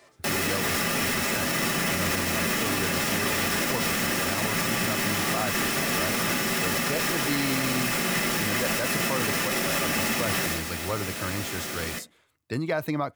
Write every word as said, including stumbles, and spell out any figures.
Debt would be, you know, that, that's a part of the question, is like, what are the current interest rates? Then you got to think about